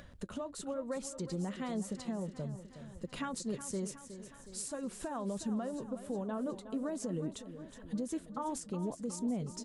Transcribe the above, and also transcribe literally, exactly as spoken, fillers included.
The clogs were arrested in the hands that held them. The countenances so fell not a moment before now looked irresolute, and as if asking what this meant.